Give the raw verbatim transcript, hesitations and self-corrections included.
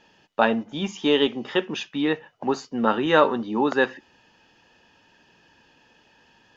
Beim diesjährigen Krippenspiel mussten Maria und Josef